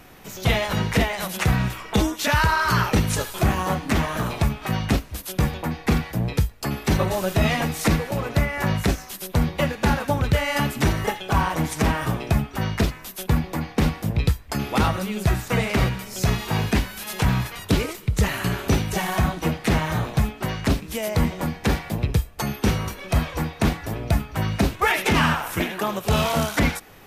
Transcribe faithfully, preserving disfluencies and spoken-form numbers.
Jam, jam. Ooh, child, it's a crowd now. I wanna dance, I wanna dance. Everybody wanna dance, move their bodies now. While the music spins, get down, down, get down, yeah. Break it out, freak on the floor.